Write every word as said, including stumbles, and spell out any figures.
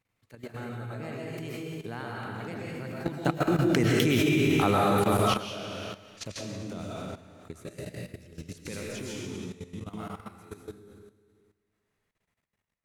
Diamanda, magari la magari racconta un perché alla faccia saputa, questa è la disperazione di una madre.